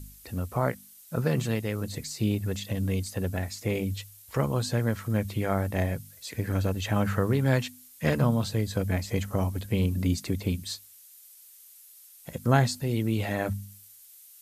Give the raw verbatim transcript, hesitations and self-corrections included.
them apart. Eventually they would succeed, which then leads to the backstage promo segment from F T R that basically throws out the challenge for a rematch and almost leads to a backstage brawl between these two teams. And lastly, we have